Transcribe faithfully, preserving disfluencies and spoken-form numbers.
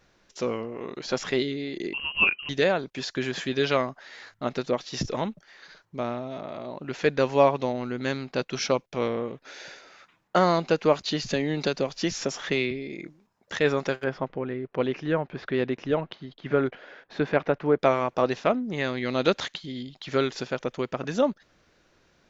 euh, ça serait idéal puisque je suis déjà un, un tattoo artiste homme. Bah, le fait d'avoir dans le même tattoo shop euh, un tattoo artiste et une tattoo artiste, ça serait très intéressant pour les, pour les clients, puisqu'il y a des clients qui, qui veulent se faire tatouer par, par des femmes, et euh, il y en a d'autres qui, qui veulent se faire tatouer par des hommes.